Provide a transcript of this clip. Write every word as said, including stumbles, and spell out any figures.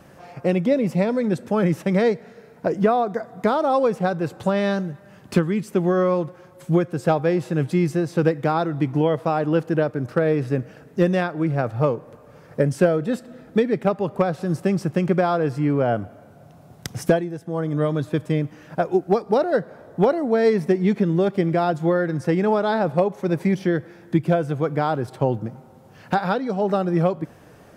And again, he's hammering this point. He's saying, hey, uh, y'all, God always had this plan to reach the world with the salvation of Jesus so that God would be glorified, lifted up, and praised. And in that, we have hope. And so just maybe a couple of questions, things to think about as you um, study this morning in Romans fifteen. Uh, what, what are... What are ways that you can look in God's Word and say, you know what, I have hope for the future because of what God has told me? How, how do you hold on to the hope?